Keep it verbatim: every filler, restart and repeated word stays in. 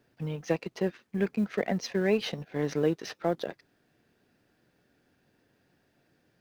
company executive looking for inspiration for his latest project.